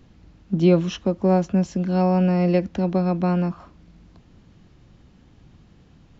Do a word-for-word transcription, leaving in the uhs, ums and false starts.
девушка классно сыграла на электробарабанах